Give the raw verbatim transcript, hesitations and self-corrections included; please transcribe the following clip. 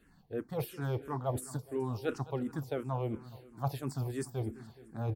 Pierwszy program z cyklu Rzecz o Polityce w nowym dwa tysiące dwudziestym